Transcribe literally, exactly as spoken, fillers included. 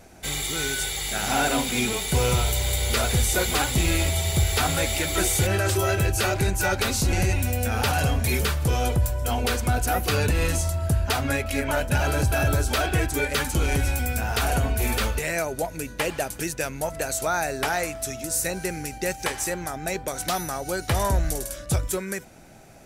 Now I don't give a fuck, y'all can suck my dick. I'm making percent, that's why they're talking, talking shit. Now I don't give a fuck, don't waste my time for this. I'm making my dollars, dollars while they twitting twits. Nah, I don't give a. They all want me dead, I pissed them off, that's why I lied to you. Sending me death threats in my mailbox, mama, we're gon' move. Talk to me.